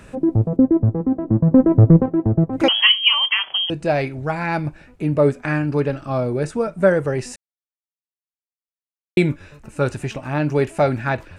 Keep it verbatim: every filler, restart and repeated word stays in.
The day, RAM in both Android and iOS were very, very similar. The first official Android phone had